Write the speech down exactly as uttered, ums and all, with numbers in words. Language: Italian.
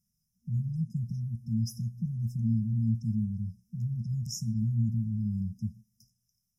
Davanti al traguardo la struttura di forma lineare anteriore, giunta anche se non regolamenti.